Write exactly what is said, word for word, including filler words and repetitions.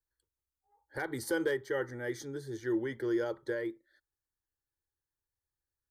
Happy Sunday, Charger Nation. This is your weekly update.